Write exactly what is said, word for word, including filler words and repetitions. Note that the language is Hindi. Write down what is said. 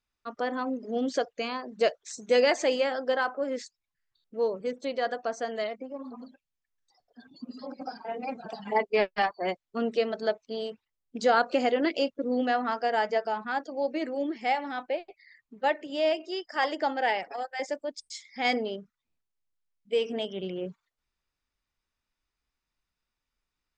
वहाँ पर हम घूम सकते हैं। ज, जगह सही है, अगर आपको हिस, वो हिस्ट्री ज्यादा पसंद है, ठीक है। के बारे में बताया गया है उनके, मतलब कि जो आप कह रहे हो ना, एक रूम है वहां का राजा का, हाँ तो वो भी रूम है वहां पे। बट ये है कि खाली कमरा है और वैसे कुछ है नहीं देखने के लिए।